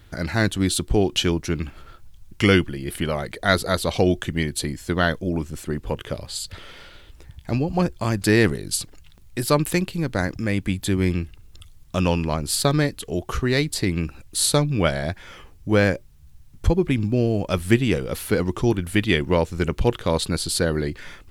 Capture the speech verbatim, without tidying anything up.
and how do we support children globally, if you like, as as a whole community throughout all of the three podcasts. And what my idea is, is I'm thinking about maybe doing an online summit or creating somewhere where probably more a video, a, a recorded video rather than a podcast necessarily,